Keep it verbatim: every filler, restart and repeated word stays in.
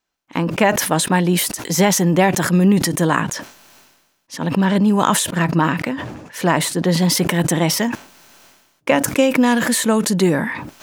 En Kat was maar liefst zesendertig minuten te laat. Zal ik maar een nieuwe afspraak maken? Fluisterde zijn secretaresse. Kat keek naar de gesloten deur.